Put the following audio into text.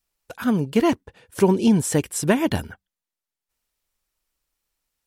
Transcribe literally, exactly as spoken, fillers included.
angrepp från insektsvärlden.